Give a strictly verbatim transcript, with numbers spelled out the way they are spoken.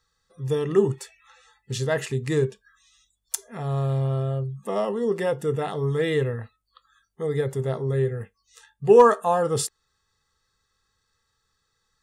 the loot, which is actually good. Uh, but we will get to that later. We'll get to that later. Boar are the